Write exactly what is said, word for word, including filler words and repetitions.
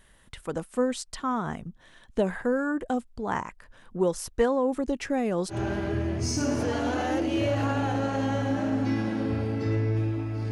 For the first time, the herd of black will spill over the trails.